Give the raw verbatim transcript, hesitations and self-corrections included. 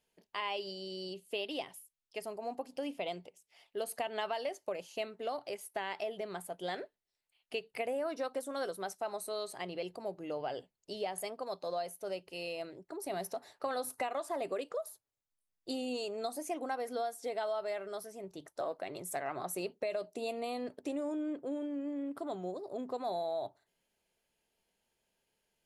hay ferias que son como un poquito diferentes. Los carnavales, por ejemplo, está el de Mazatlán, que creo yo que es uno de los más famosos a nivel como global. Y hacen como todo esto de que, ¿cómo se llama esto? Como los carros alegóricos. Y no sé si alguna vez lo has llegado a ver, no sé si en TikTok, en Instagram o así, pero tienen, tiene un, un como mood, un como